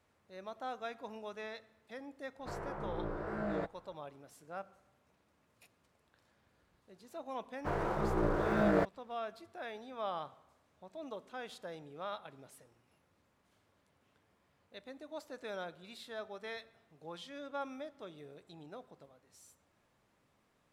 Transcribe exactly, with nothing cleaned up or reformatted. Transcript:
また外国語でペンテコステということもありますが、実はこのペンテコステという言葉自体にはほとんど大した意味はありません。ペンテコステというのはギリシア語でごじゅうばんめという意味の言葉です。